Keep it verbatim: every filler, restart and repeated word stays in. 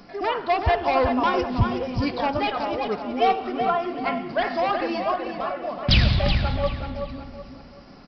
When God said Almighty, He connected it with multiplying and breaks all these.